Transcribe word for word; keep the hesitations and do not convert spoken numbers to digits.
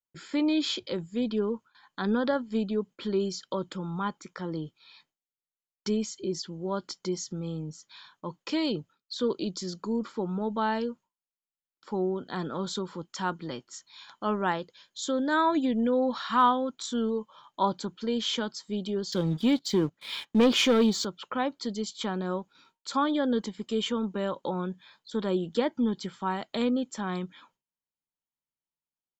Finish a video, another video plays automatically. This is what this means. Okay, so it is good for mobile phone and also for tablets. All right, so now you know how to autoplay short videos on YouTube. Make sure you subscribe to this channel, turn your notification bell on so that you get notified anytime